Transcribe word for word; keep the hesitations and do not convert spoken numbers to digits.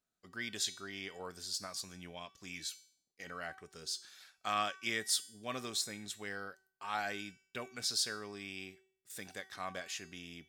agree, disagree, or this is not something you want, please interact with this. Uh, it's one of those things where I don't necessarily think that combat should be